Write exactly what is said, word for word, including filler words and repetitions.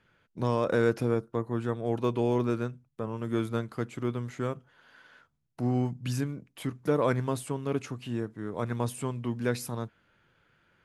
Aa, evet evet, bak hocam, orada doğru dedin. Ben onu gözden kaçırıyordum şu an. Bu bizim Türkler animasyonları çok iyi yapıyor. Animasyon dublaj sanat.